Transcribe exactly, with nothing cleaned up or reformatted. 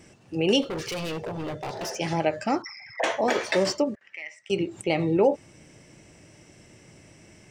Mini कुलचे हैं इनको हमने वापस यहाँ रखा। और दोस्तों गैस की फ्लेम लो